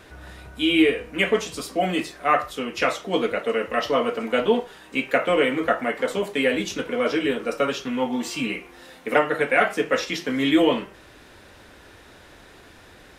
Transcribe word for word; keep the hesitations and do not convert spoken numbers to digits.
И мне хочется вспомнить акцию «Час кода», которая прошла в этом году, и к которой мы, как Microsoft, и я лично приложили достаточно много усилий. И в рамках этой акции почти что миллион